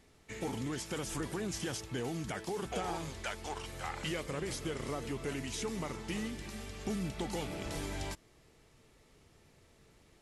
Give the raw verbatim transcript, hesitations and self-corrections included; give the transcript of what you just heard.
Por nuestras frecuencias de onda corta, onda corta y a través de radio televisión martí punto com.